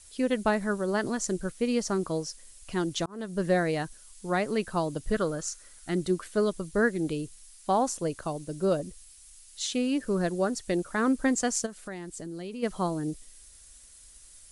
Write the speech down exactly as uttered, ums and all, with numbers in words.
executed by her relentless and perfidious uncles, Count John of Bavaria, rightly called the Pitiless, and Duke Philip of Burgundy, falsely called the Good. She, who had once been Crown Princess of France and Lady of Holland,